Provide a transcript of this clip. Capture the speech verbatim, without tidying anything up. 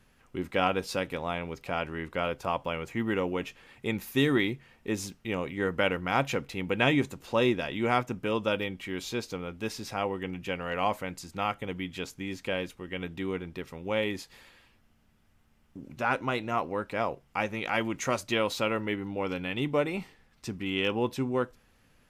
We've got a second line with Kadri. We've got a top line with Huberdeau, which in theory is, you know, you're a better matchup team. But now you have to play that. You have to build that into your system, that this is how we're going to generate offense. It's not going to be just these guys. We're going to do it in different ways. That might not work out. I think I would trust Daryl Sutter maybe more than anybody to be able to work